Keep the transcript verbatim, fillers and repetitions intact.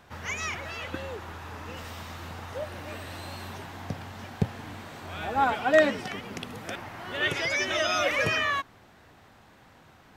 Allez.